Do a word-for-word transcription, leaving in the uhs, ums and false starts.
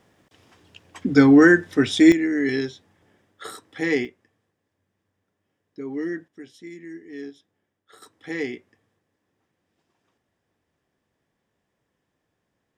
The word for cedar is chpate. The word for cedar is chpate.